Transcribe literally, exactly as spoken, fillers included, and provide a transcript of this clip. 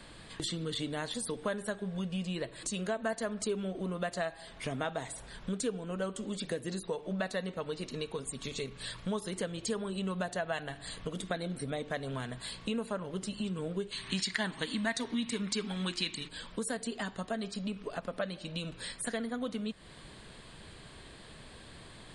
zvimwe zvinhu hazvizokwanisa kubudirira. Tingabata mutemo unobata zvamabasa, mutemo unoda kuti uchigadziriswa ubatane pamwe chete neconstitution, mozoita mitemo inobata vana nokuti pane mudzimai pane mwana. Inofanirwa kuti inhongwe ichikandwa ibata uite mutemo mumwe chete, usati apa pane chidimbu apa pane chidimbu. Saka ndingangoti